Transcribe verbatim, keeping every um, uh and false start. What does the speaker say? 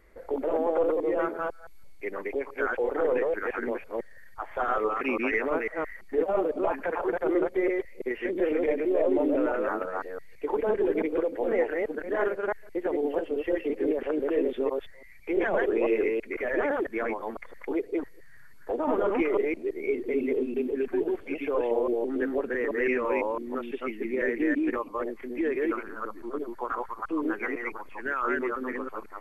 comprare un motorino bianco che non cuesta orrore, assado, frigo, però basta completamente sempre che al mondo della e quello che mi propone è recuperare esa una società che tenía senso e no che abbiamo pongamos que el fútbol hizo un deporte medio, no sé si se quiere decir, pero en el sentido de que los futbolistas con una formación académica profesional,